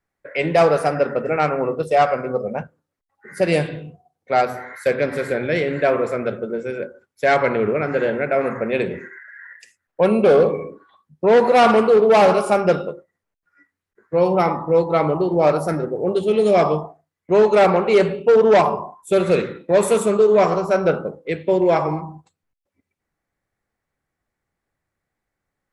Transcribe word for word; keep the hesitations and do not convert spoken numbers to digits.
எந்த ஒரு சந்தர்ப்பத்துல நான் உங்களுக்கு ஷேர் பண்ணி விடுறேன். சரியா? கிளாஸ் செகண்ட் செஷன்ல எந்த ஒரு சந்தர்ப்பத்துல ஷேர் பண்ணி விடுவேன். அந்த டைம்ல டவுன்லோட் பண்ணி எடுங்க. ஒன்று ப்ரோக்ராம் வந்து உருவாகிற சந்தர்ப்பம். ப்ரோக்ராம் ப்ரோக்ராம் வந்து உருவாகிற சந்தர்ப்பம் ஒன்று சொல்லுங்க பாப்போம். ப்ரோக்ராம் வந்து எப்போ உருவாகும்? சாரி சாரி ப்ரோசஸ் வந்து உருவாகிற சந்தர்ப்பம் எப்போ உருவாகும்?